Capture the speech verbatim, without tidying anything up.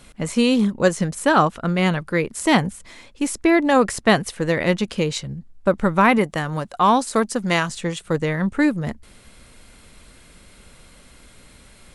As he was himself a man of great sense, he spared no expense for their education, but provided them with all sorts of masters for their improvement.